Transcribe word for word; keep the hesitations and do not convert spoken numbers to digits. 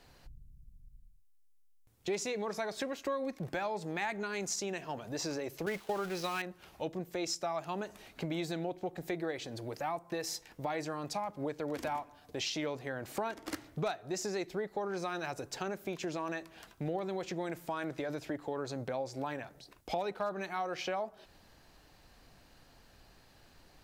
J C eight Motorcycle Superstore with Bell's Mag nine Cena helmet. This is a three-quarter design, open face style helmet. Can be used in multiple configurations without this visor on top, with or without the shield here in front. But this is a three-quarter design that has a ton of features on it, more than what you're going to find with the other three-quarters in Bell's lineups. Polycarbonate outer shell.